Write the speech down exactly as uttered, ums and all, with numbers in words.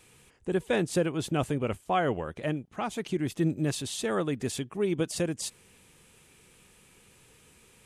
The defense said it was nothing but a firework, and prosecutors didn't necessarily disagree, but said it's